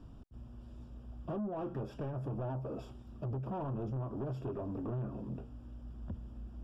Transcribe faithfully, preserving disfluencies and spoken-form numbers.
Unlike a staff of office, a baton is not rested on the ground.